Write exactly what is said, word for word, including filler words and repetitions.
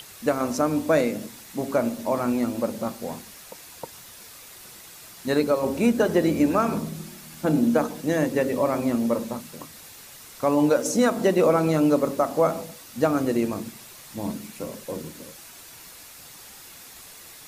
jangan sampai bukan orang yang bertakwa. Jadi kalau kita jadi imam, hendaknya jadi orang yang bertakwa. Kalau enggak siap jadi orang yang enggak bertakwa, jangan jadi imam. Masya Allah.